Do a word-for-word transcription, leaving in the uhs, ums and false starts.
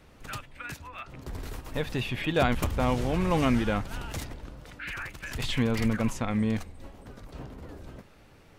Heftig, wie viele einfach da rumlungern wieder. Ist echt schon wieder so eine ganze Armee.